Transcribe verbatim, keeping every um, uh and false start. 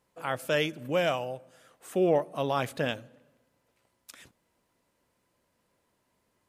our faith well for a lifetime.